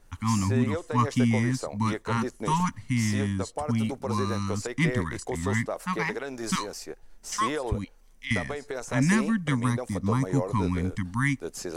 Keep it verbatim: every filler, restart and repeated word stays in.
Se eu tenho esta convicção e acredito nisto, se da parte do Presidente, que eu sei que é, e com o seu staff, que é de grande exigência, se ele também pensa assim, para mim é um fator maior de, de, de decisão.